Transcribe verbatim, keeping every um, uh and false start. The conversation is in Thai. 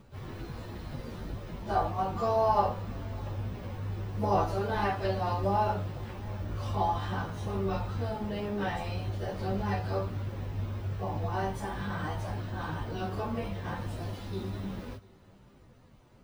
แต่ว่าก็บอกเจ้านายไปแล้วว่าขอหาคนมาเพิ่มได้ไหมแต่เจ้านายก็บอกว่าจะหาจะหาแล้วก็ไม่หาสักที